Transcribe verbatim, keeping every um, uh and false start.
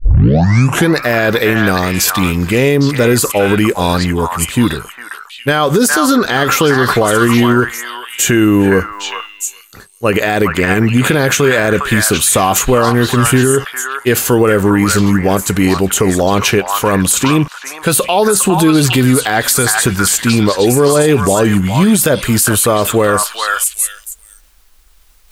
You can add a non-Steam game that is already on your computer. Now, this doesn't actually require you to like add a game. You can actually add a piece of software on your computer if for whatever reason you want to be able to launch it from Steam, because all this will do is give you access to the Steam overlay while you use that piece of software.